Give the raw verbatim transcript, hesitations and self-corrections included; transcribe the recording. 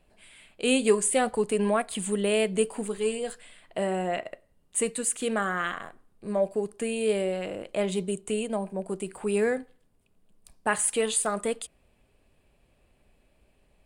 Et il y a aussi un côté de moi qui voulait découvrir, euh, tu sais, tout ce qui est ma, mon côté euh, L G B T, donc mon côté queer, parce que je sentais que